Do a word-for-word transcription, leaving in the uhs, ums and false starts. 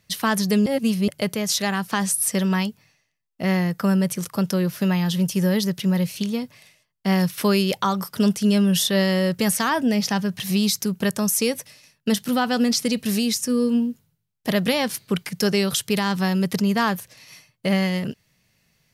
fases da minha vida até chegar à fase de ser mãe. Uh, como a Matilde contou, eu fui mãe aos vinte e dois da primeira filha. Uh, foi algo que não tínhamos uh, pensado, nem estava previsto para tão cedo, mas provavelmente estaria previsto para breve, porque toda eu respirava a maternidade. Uh,